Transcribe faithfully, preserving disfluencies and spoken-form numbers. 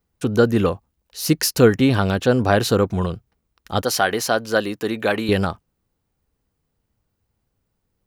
सुद्दां दिलो, six thirty हांगाच्यान भायर सरप म्हुणून. आतां साडे सात जालीं तरी गाडी येना.